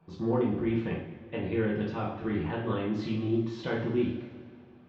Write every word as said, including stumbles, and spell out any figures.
Morning briefing, and here are the top three headlines you need to start the week.